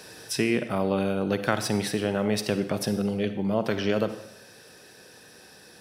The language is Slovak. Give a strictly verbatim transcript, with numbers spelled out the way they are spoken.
ale lekár si myslí, že je na mieste, aby pacient danú liečbu mal, tak žiada